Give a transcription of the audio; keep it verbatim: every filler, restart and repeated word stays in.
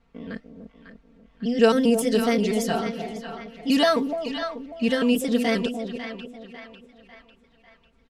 You don't need to defend yourself. You don't. You don't need to defend.